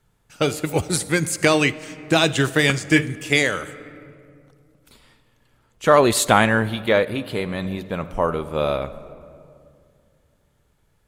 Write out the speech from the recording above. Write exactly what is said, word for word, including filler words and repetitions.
Because if it was Vince Scully, Dodger fans didn't care. Charlie Steiner, he got he came in. He's been a part of uh,